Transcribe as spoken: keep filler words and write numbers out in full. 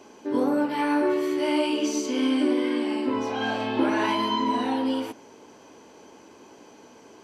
Worn out faces.